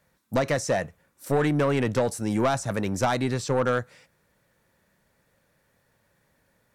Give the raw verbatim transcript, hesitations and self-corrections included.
Like I said, forty million adults in the U S have an anxiety disorder.